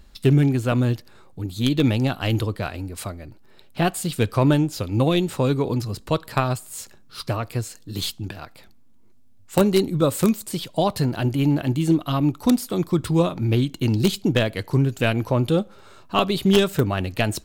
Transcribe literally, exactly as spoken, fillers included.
Stimmen gesammelt und jede Menge Eindrücke eingefangen. Herzlich willkommen zur neuen Folge unseres Podcasts Starkes Lichtenberg. Von den über fünfzig Orten, an denen an diesem Abend Kunst und Kultur Made in Lichtenberg erkundet werden konnte, habe ich mir für meine ganz